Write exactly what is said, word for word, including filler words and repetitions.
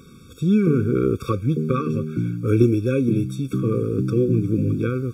euh, traduites par euh, les médailles et les titres, euh, tant au niveau mondial